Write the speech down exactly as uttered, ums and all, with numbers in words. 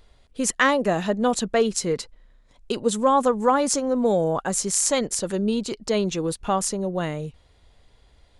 His anger had not abated. It was rather rising the more as his sense of immediate danger was passing away.